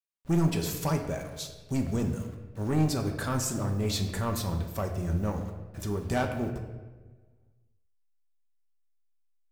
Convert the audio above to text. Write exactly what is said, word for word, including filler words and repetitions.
We don't just fight battles, we win them. Marines are the constant our nation counts on to fight the unknown, and through adaptable